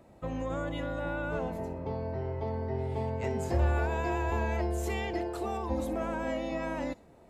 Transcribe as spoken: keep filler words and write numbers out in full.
Someone you loved, and I tend to close my eyes.